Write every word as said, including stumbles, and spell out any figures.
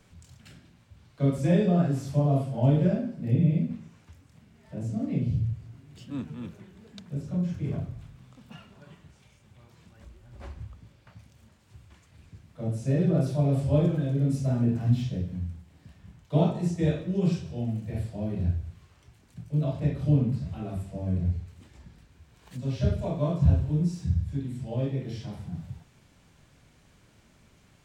Gott selber ist voller Freude. Nee, nee, das noch nicht. Das kommt später. Gott selber ist voller Freude und er will uns damit anstecken. Gott ist der Ursprung der Freude und auch der Grund aller Freude. Unser Schöpfer Gott hat uns für die Freude geschaffen.